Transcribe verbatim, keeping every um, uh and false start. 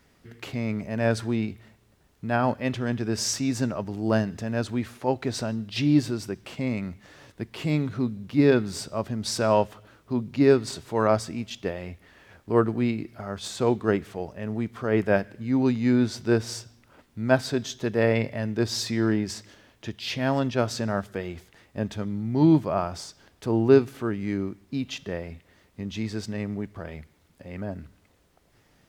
King. And as we now enter into this season of Lent, and as we focus on Jesus the King, the King who gives of himself, who gives for us each day, Lord, we are so grateful, and we pray that you will use this message today and this series to challenge us in our faith and to move us to live for you each day. In Jesus' name we pray. Amen.